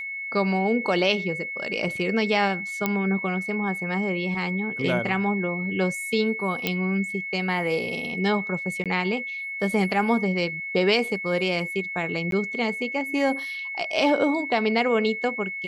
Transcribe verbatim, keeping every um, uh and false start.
como un colegio, se podría decir, ¿no? Ya somos, nos conocemos hace más de diez años, Claro. entramos los, los cinco en un sistema de nuevos profesionales, entonces entramos desde bebés, se podría decir, para la industria, así que ha sido, es, es un caminar bonito porque